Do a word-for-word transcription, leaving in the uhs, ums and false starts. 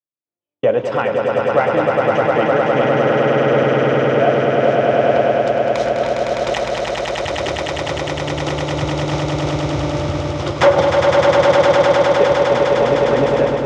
Get a time.